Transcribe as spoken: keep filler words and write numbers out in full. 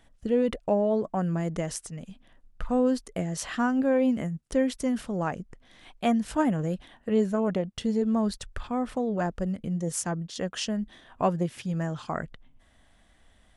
threw it all on my destiny, posed as hungering and thirsting for light, and finally resorted to the most powerful weapon in the subjection of the female heart.